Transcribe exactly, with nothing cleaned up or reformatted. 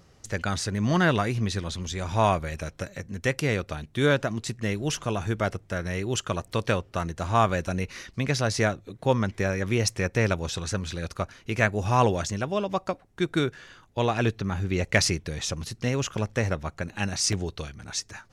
kanssa, niin monella ihmisillä on semmoisia haaveita, että, että ne tekee jotain työtä, mutta sitten ne ei uskalla hypätä tai ne ei uskalla toteuttaa niitä haaveita, niin minkälaisia kommentteja ja viestejä teillä voisi olla semmoisille, jotka ikään kuin haluaisi? Niillä voi olla vaikka kyky olla älyttömän hyviä käsitöissä, mutta sitten ne ei uskalla tehdä vaikka N S-sivutoimena sitä.